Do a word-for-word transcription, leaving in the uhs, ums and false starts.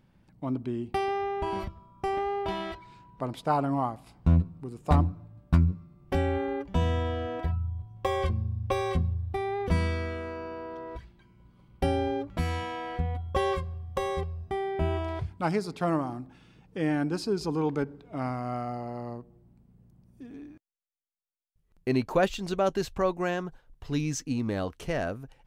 on the B. But I'm starting off with a thumb. Now here's a turnaround, and this is a little bit... Uh... Any questions about this program? Please email Kev